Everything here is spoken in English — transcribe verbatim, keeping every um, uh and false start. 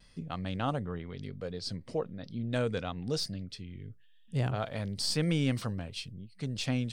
I may not agree with you, but it's important that you know that I'm listening to you. Yeah. Uh, and send me information. You can change